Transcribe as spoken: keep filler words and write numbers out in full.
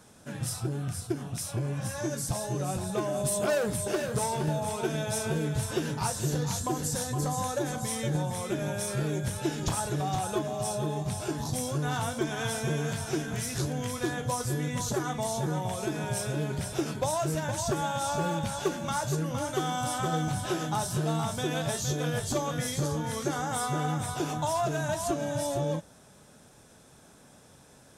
سار الله دوباره از چشمان ستاره میباره کربلا خونمه میخونه باز میشم آواره بازم شب مجنونم از غم عشق تو میخونم آرزو